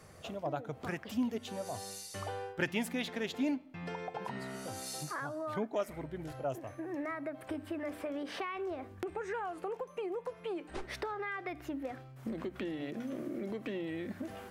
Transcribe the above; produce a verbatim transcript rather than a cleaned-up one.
cineva, dacă pretinde cineva. Pretinzi că ești creștin? Nu cu să vorbim despre asta. Надо прийти на совещание. Ну, пожалуйста, ну купи, ну купи. Что надо тебе? Ну купи, ну купи.